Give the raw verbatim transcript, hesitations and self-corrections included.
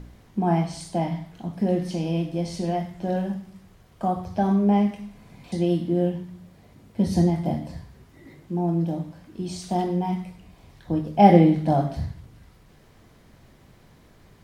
Ma este a Kölcsei Egyesülettől kaptam meg, és végül köszönetet mondok Istennek, hogy erőt ad